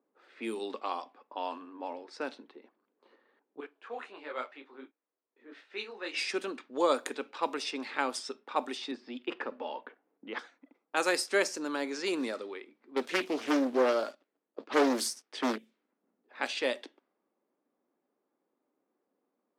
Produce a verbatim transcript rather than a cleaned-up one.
fueled up on moral certainty. We're talking here about people who, who feel they shouldn't work at a publishing house that publishes the Ichabod. Yeah. As I stressed in the magazine the other week, the people who were opposed to Hachette